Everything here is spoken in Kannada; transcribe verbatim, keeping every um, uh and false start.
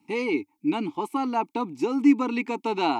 ಹೇ, ನನ್ ಹೊಸ ಲ್ಯಾಪ್ಟಾಪ್ ಜಲ್ದಿ ಬರ್ಲಿಕತ್ತದ.